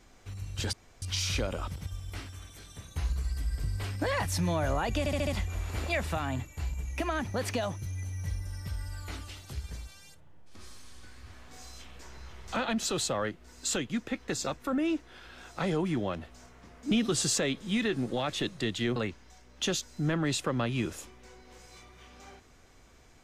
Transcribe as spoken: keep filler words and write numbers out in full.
Just shut up. That's more like it. You're fine. Come on, let's go. I I'm so sorry. So you picked this up for me? I owe you one. Needless to say, you didn't watch it, did you? Just memories from my youth.